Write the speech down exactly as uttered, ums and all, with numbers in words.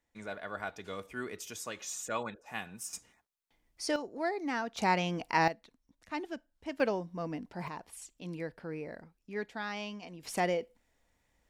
things I've ever had to go through. It's just like so intense. So we're now chatting at kind of a pivotal moment, perhaps, in your career. You're trying, and you've said it